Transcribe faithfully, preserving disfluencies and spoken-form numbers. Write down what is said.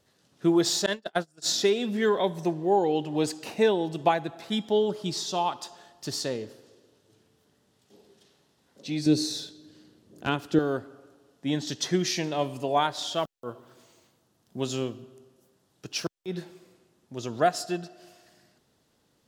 who was sent as the Savior of the world, was killed by the people he sought to save. Jesus, after the institution of the Last Supper, was betrayed, was arrested,